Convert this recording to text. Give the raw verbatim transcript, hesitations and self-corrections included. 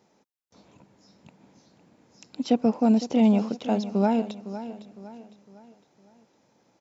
у тебя плохое настроение хоть раз бывает